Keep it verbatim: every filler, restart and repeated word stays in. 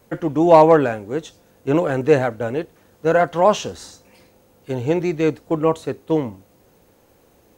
to do our language, you know, and they have done it, they are atrocious. In Hindi they could not say tum,